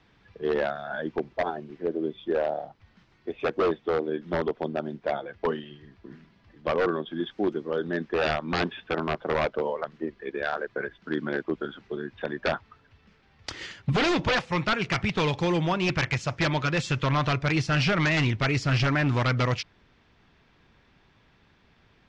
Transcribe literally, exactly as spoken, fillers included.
e ai compagni. Credo che sia, che sia questo il nodo fondamentale. Poi il valore non si discute, probabilmente a Manchester non ha trovato l'ambiente ideale per esprimere tutte le sue potenzialità. Volevo poi affrontare il capitolo Kolo Muani, perché sappiamo che adesso è tornato al Paris Saint-Germain. Il Paris Saint-Germain vorrebbero